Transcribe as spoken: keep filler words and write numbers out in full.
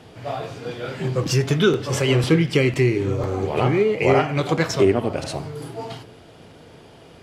Donc ils étaient deux, c'est ça, il y a celui qui a été euh, voilà, tué et voilà. Notre personne. Et notre personne.